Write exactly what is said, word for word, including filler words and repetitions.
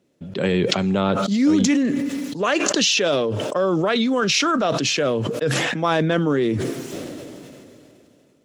I, I'm not. You I, didn't like the show, or right? You weren't sure about the show, if my memory.